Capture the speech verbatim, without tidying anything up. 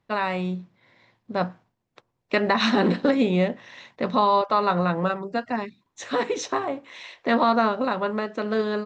ไกลแบบกันดารอะไรอย่างเงี้ยแต่พอตอนหลังๆมามันก็กลายใช่ใช่แต่พอตอนหลังๆมันมาเจริญ